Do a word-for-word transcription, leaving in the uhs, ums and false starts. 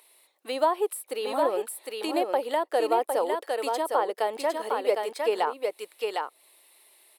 विवाहित स्त्री म्हणून तिने पहिला करवा चौथ तिच्या पालकांच्या घरी व्यतीत केला.